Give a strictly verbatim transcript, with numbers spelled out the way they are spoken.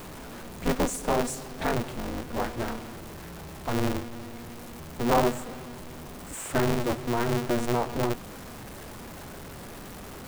People start panicking right now. I mean, a lot of friends of mine does not want